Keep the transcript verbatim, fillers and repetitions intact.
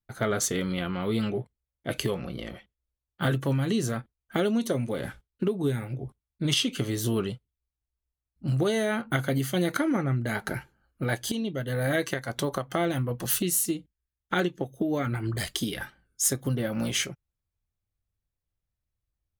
akala sehemu ya mawingu akiwa mwenyewe. Alipomaliza, alimwita mbweha, ndugu yangu, nishike vizuri. Mbweha akajifanya kama anamdaka, lakini badala yake akatoka pale ambapo fisi alipokuwa anamdakia sekunde ya mwisho.